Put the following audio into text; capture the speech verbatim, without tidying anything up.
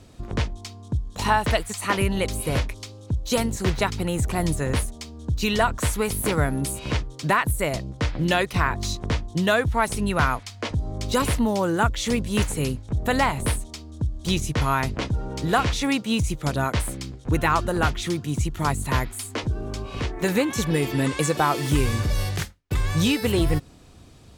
Perfect Italian lipstick, gentle Japanese cleansers, deluxe Swiss serums. That's it. No catch. No pricing you out. Just more luxury beauty for less. Beauty Pie. Luxury beauty products without the luxury beauty price tags. The vintage movement is about you. You believe in